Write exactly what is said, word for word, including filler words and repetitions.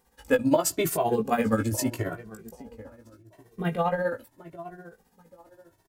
that must be followed by emergency care. My daughter, my daughter, my daughter.